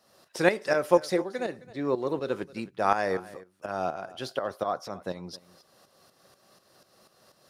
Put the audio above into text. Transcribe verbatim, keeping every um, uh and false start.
Tonight, uh, folks, hey, we're going to do a little bit of a deep dive, uh, just our thoughts on things.